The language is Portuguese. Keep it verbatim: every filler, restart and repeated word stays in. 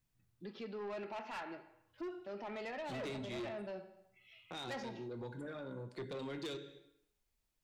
do que do ano passado. Então tá melhorando. Entendi. Tá melhorando. Ah, gente... é bom que melhora, né? Porque pelo amor de Deus.